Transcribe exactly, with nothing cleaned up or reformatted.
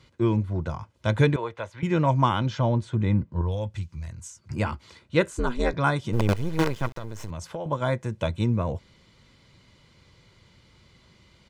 irgendwo da. Dann könnt ihr euch das Video nochmal anschauen zu den Raw Pigments. Ja, jetzt nachher gleich in dem Video, ich habe da ein bisschen was vorbereitet, da gehen wir auch